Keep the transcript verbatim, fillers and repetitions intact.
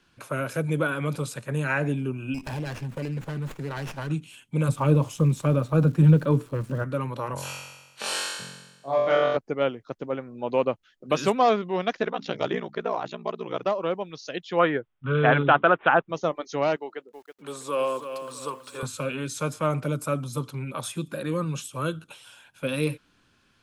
فاخدني بقى اماكن السكنيه عادي اللي الاهالي عايشين فيها، لان فيها ناس كتير عايشه عادي، منها صعايده، خصوصا الصعايده صعايده كتير هناك قوي في في الغردقه لو ما تعرفش. اه فعلا خدت بالي خدت بالي من الموضوع ده. بس هم هناك تقريبا شغالين وكده، وعشان برضو الغردقه قريبه من الصعيد شويه، يعني بتاع ثلاث ساعات مثلا من سوهاج وكده وكده. بالظبط بالظبط، هي الص- الصعيد فعلا ثلاث ساعات بالظبط من اسيوط تقريبا، مش سوهاج. فايه